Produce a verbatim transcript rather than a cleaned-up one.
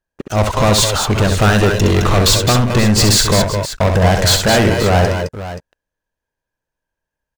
Of course, we can find the corresponding z-score or the x value, right?